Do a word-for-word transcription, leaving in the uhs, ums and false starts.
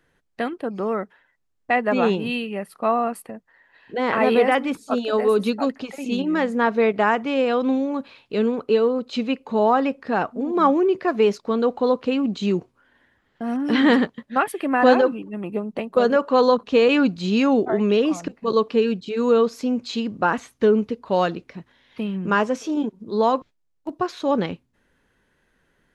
Tanta dor, pé da Sim. barriga, as costas. Né, na Aí essa verdade, sim, toque eu, eu dessas digo cólicas que é sim, terrível. mas na verdade eu não, eu não, eu tive cólica uma Hum. única vez, quando eu coloquei o D I U. Ah, nossa, que Quando eu, maravilha, amiga. Não tem quando coisa eu coloquei o D I U, o pior que mês que eu cólica. coloquei o D I U, eu senti bastante cólica. Sim. Mas assim, logo passou, né?